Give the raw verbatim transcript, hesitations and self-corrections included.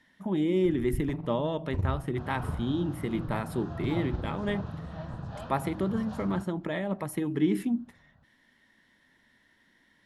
com ele, ver se ele topa e tal, se ele tá afim, se ele tá solteiro e tal, né? Passei todas as informações pra ela, passei o briefing.